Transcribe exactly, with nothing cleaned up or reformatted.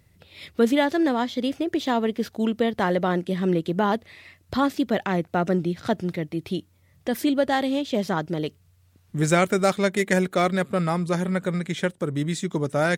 वज़ीर-ए-आज़म नवाज शरीफ ने पेशावर के स्कूल पर तालिबान के हमले के बाद फांसी पर आयद पाबंदी खत्म कर दी थी। तफसील बता रहे हैं शहजाद मलिक। वज़ारत दाखिला के एक एहलकार ने अपना नाम जाहिर न करने की शर्त पर बीबीसी को बताया